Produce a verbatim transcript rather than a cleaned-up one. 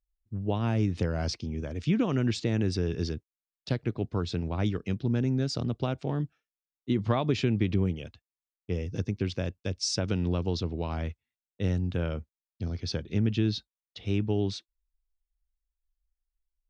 why they're asking you that. If you don't understand as a, as a technical person why you're implementing this on the platform, you probably shouldn't be doing it. Okay? I think there's that, that seven levels of why. And, uh, you know, like I said, images, tables,